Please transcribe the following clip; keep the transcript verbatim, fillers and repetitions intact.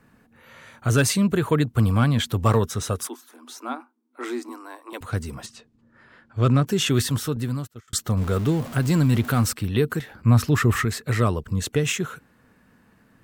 А засим приходит понимание, что бороться с отсутствием сна — жизненная необходимость. В тысяча восемьсот девяносто шестом году один американский лекарь, наслушавшись жалоб неспящих,